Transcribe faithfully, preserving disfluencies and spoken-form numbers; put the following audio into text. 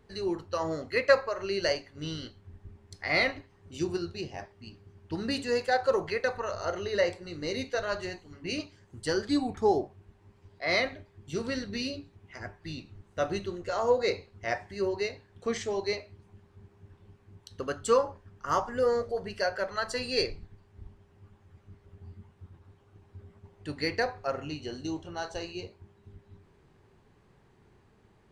जल्दी उठता हूँ, get up early like me and you will be happy. तुम भी जो है क्या करो, get up early like me, मेरी तरह जो है तुम भी जल्दी उठो and you will be happy, तभी तुम क्या होगे, हैप्पी होगे, खुश होगे। तो बच्चों आप लोगों को भी क्या करना चाहिए, टू गेट अप अर्ली, जल्दी उठना चाहिए।